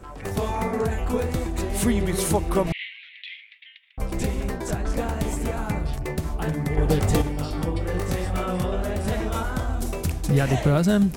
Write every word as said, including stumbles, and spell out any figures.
Freebies vollkommen. Den Zeitgeist, ja. Ein Modethema, Modethema, Modethema. Ja, die Börse,